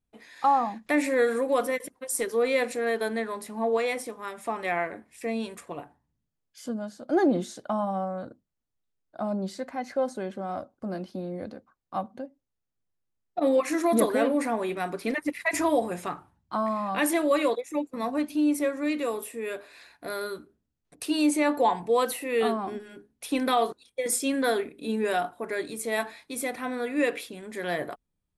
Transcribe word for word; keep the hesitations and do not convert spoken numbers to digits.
哦，但是如果在家里写作业之类的那种情况，我也喜欢放点儿声音出来。是的，是的。那你是呃呃，你是开车，所以说不能听音乐，对吧？啊，不对，呃我是说走也可以。在路上我一般不听，但是开车我会放，而哦且我有的时候可能会听一些 radio 去，嗯、听一些广播去，嗯，嗯，听到一些新的音乐或者一些一些他们的乐评之类的。